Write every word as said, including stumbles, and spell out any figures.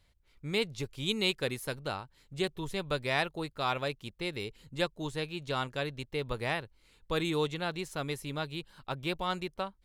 में जकीन नेईं करी सकदा जे तुसें बगैर कोई कारवाई कीते दे जां कुसै गी जानकारी दित्ते बगैर परियोजना दी समें-सीमा गी अग्गें पान दित्ता।